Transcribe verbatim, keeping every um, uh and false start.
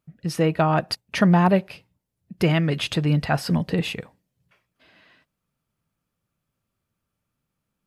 is they got traumatic damage to the intestinal tissue.